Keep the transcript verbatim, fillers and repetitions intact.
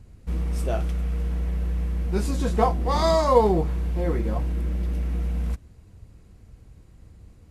stuff. This is just go. Whoa! There we go.